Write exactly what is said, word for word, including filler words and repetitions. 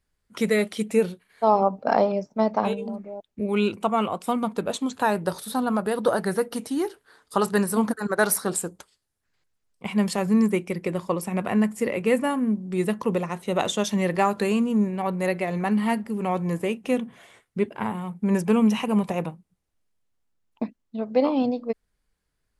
كده كتير. صعب، ايوه سمعت عن ايوه. الموضوع. وطبعا الاطفال ما بتبقاش مستعده، خصوصا لما بياخدوا اجازات كتير. خلاص بالنسبه لهم كده المدارس خلصت. احنا مش عايزين نذاكر كده خلاص، احنا بقالنا كتير اجازه بيذاكروا بالعافيه بقى شويه عشان يرجعوا تاني نقعد نراجع المنهج ونقعد نذاكر. بيبقى بالنسبه لهم دي حاجه متعبه. ربنا يعينك.